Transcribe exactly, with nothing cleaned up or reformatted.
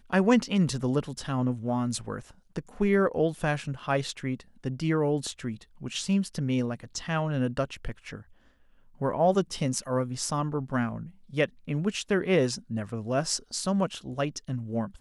I went into the little town of Wandsworth, the queer, old-fashioned high street, the dear old street, which seems to me like a town in a Dutch picture, where all the tints are of a somber brown, yet in which there is, nevertheless, so much light and warmth.